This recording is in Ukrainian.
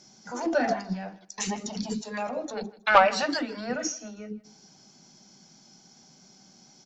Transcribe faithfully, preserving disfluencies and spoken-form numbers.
Губернія за кількістю народу майже дорівнює Росії.